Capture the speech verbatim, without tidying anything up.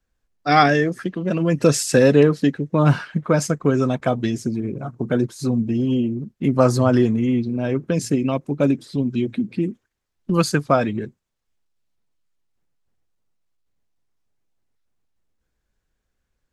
Ah, eu fico vendo muita série, eu fico com, a- com essa coisa na cabeça de apocalipse zumbi, invasão alienígena. Eu pensei no apocalipse zumbi, o que, que você faria?